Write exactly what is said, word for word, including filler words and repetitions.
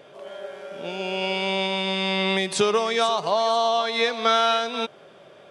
تو رویاهای من